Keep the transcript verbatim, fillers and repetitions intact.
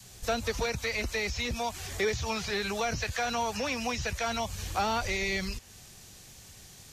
Bastante fuerte este sismo, es un lugar cercano, muy muy cercano a... Eh,